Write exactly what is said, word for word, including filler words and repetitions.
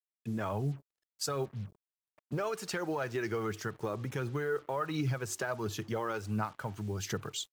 No. So, no, it's a terrible idea to go to a strip club because we already have established that Yara is not comfortable with strippers.